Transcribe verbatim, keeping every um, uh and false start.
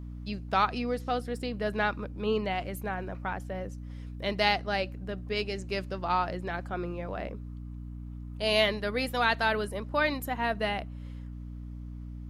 you thought you were supposed to receive does not mean that it's not in the process. And that, like, the biggest gift of all is not coming your way. And the reason why I thought it was important to have that